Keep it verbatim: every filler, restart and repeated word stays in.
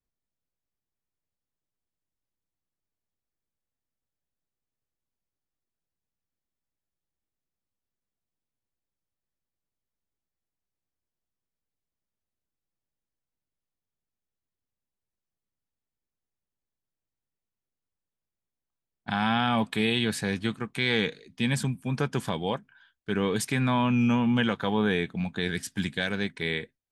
Ah, ok, o sea, yo creo que tienes un punto a tu favor, pero es que no, no me lo acabo de como que de explicar de que